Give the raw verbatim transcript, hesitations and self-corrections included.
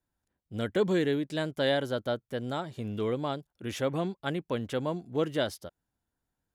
नटभैरवींतल्यान तयार जातात तेन्ना हिंदोळमांत ऋषभम आनी पंचमम वर्ज्य आसता.